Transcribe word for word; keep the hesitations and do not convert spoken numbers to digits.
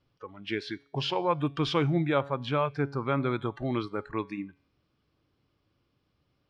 të mëngjesit. Kosova do të pësoj humbja afatgjate të vendeve të punës dhe prodhimit.